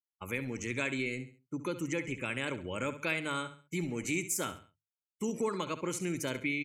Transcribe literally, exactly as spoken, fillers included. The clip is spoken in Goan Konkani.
हांवें म्हजे गाडयेन तुका तुज्या ठिकाण्यार व्हरप काय ना ती म्हजी इत्सा. तूं कोण म्हाका प्रस्न विचारपी?